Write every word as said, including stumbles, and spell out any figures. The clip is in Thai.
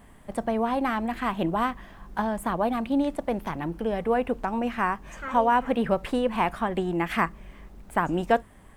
จะไปว่ายน้ำนะคะเห็นว่าสระว่ายน้ำที่นี่จะเป็นสระน้ำเกลือด้วยถูกต้องไหมคะเพราะว่าพอดีว่าพี่แพ้คลอรีนนะคะสามีก็